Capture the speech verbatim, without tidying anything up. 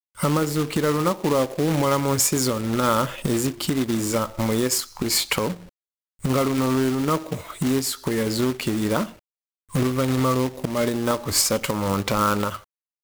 Amazuukira lunaku lwa kuwummula mu nsi zonna ezikkiririza mu Yesu Kristo, nga luno lwe lunaku Yesu kwe yazuukirira oluvannyuma lw'okumala ennaku ssatu mu ntaana.